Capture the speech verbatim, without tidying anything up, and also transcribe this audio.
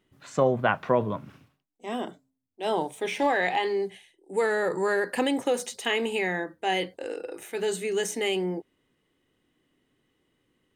solve that problem. Yeah, no, for sure. And we're we're coming close to time here, but uh, for those of you listening,